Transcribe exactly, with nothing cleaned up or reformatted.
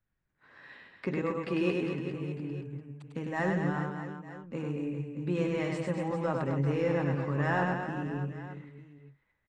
Creo que el, el alma eh, viene a este mundo a aprender, a mejorar